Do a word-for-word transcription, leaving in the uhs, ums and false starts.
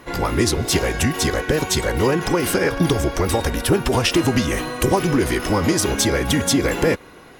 maison tiret du tiret père tiret noël point f r ou dans vos points de vente habituels pour acheter vos billets. w w w point maison tiret du tiret père